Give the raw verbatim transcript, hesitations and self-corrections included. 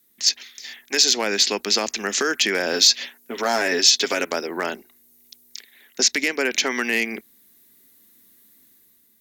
This is why the slope is often referred to as the rise divided by the run. Let's begin by determining